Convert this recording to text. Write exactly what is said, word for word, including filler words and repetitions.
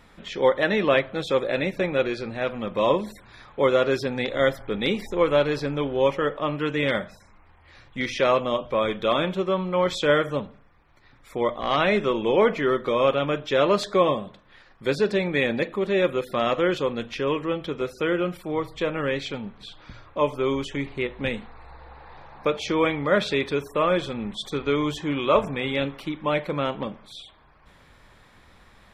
or any likeness of anything that is in heaven above, or that is in the earth beneath, or that is in the water under the earth. You shall not bow down to them, nor serve them. For I, the Lord your God, am a jealous God, visiting the iniquity of the fathers on the children to the third and fourth generations of those who hate me, but showing mercy to thousands, to those who love me and keep my commandments.